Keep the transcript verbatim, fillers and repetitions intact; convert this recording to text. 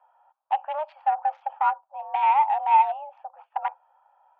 E quindi ci sono questi fatti, me e lei, su questa